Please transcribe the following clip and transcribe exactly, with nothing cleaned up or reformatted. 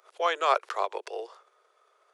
Why not probable?